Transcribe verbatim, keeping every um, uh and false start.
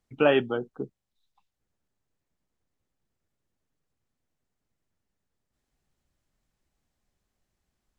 Playback.